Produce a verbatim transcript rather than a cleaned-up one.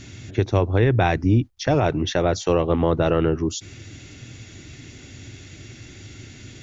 کتاب‌های بعدی چقدر می‌شود سراغ مادران روستا؟